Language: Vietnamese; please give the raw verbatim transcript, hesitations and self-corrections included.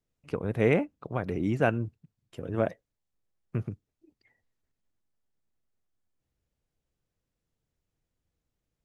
kiểu như thế cũng phải để ý dần, kiểu như vậy.